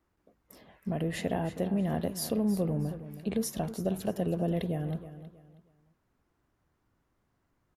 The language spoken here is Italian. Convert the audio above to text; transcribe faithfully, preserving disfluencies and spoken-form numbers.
Ma riuscirà a terminare solo un volume, illustrato dal fratello Valeriano.